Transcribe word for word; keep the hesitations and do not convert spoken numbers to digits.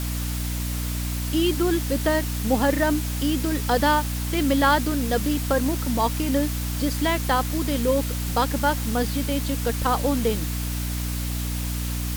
ईद उल फितर, मुहर्रम, ईद उल अधा ते मिलाद उन नबी प्रमुख मौके न जिसलै टापू दे लोक बक्ख बक्ख मस्जिदें च कट्ठा होंदे न।